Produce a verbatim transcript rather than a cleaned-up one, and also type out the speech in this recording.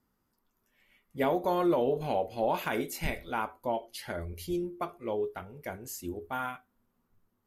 有個老婆婆喺赤鱲角翔天北路等緊小巴